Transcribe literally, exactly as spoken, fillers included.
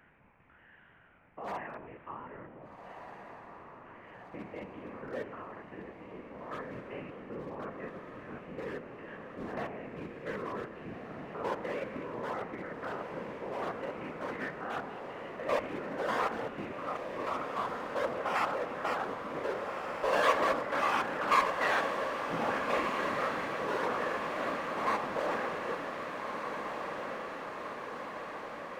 Oh, Heavenly Father, we thank you for this opportunity, Lord. We thank you, Lord, that we come here letting me hear, Lord Jesus. So thank you, Lord, for your presence, Lord. Thank you for your touch. Thank you, Lord, that you come to our hearts, Lord God, and come here. Oh, Lord God, come back. Lord, thank you, Lord, Lord, and come forward.